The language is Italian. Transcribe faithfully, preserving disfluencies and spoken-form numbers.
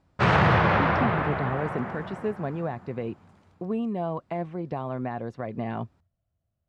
fifteen hundred dollars in purchases when you activate. We know every dollar matters right now.